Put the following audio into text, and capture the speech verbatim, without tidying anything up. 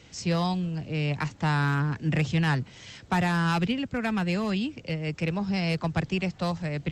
Eh, hasta regional. Para abrir el programa de hoy, eh, queremos eh, compartir estos eh,